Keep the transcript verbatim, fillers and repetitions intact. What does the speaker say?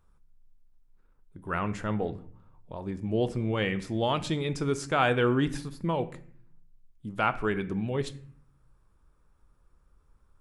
The ground trembled, while these molten waves, launching into the sky their wreaths of smoke, evaporated the moisture